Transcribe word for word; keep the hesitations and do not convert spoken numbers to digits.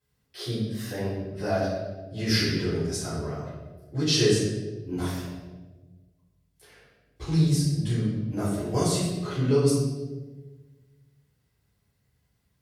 key thing that you should be doing this time around, which is nothing. Please do nothing. Once you've closed